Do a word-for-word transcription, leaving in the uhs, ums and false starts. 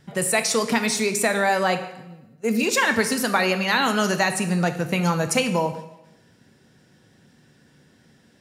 the sexual chemistry, et cetera. Like, if you're trying to pursue somebody, I mean, I don't know that that's even like the thing on the table.